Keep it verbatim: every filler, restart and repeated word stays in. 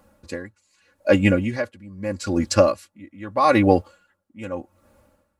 Uh, you know, you have to be mentally tough. Your body will, you know,